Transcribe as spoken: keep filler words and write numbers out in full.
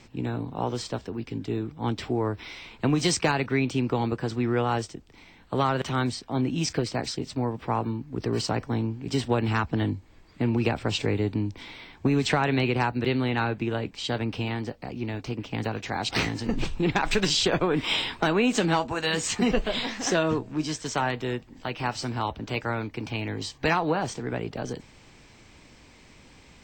you know, all the stuff that we can do on tour. And we just got a green team going because we realized that a lot of the times on the East Coast, actually, it's more of a problem with the recycling. It just wasn't happening, and we got frustrated. And we would try to make it happen, but Emily and I would be like shoving cans, you know, taking cans out of trash cans and you know, after the show, and like, we need some help with this. So we just decided to like have some help and take our own containers. But out west, everybody does it.